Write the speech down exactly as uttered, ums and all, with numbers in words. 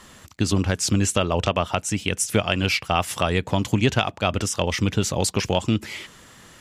Gesundheitsminister Lauterbach hat sich jetzt für eine straffreie, kontrollierte Abgabe des Rauschmittels ausgesprochen.